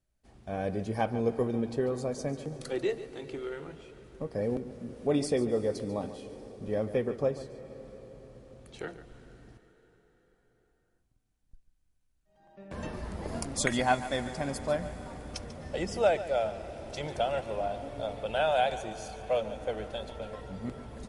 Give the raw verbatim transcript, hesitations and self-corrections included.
Uh, did you happen to look over the materials I sent you? I did. Thank you very much. Okay. Well, what do you say we go get some lunch? Do you have a favorite place? Sure. So do you have a favorite tennis player? I used to like uh, Jimmy Connors a lot, uh, but now Agassi's probably my favorite tennis player. Mm-hmm.